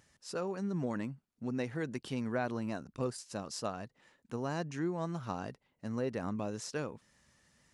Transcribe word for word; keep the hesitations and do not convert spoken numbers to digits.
So in the morning, when they heard the king rattling at the posts outside, the lad drew on the hide and lay down by the stove.